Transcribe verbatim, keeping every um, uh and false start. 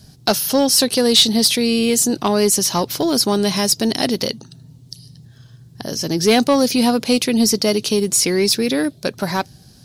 A full circulation history isn't always as helpful as one that has been edited. As an example, if you have a patron who's a dedicated series reader, but perhaps